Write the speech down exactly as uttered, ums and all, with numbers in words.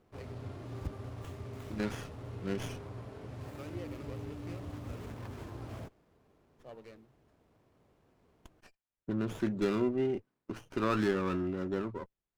ماشي ماشي. استراليا جنوب افريقيا صعبة جامد. في النص الجنوبي استراليا ولا جنوب افريقيا؟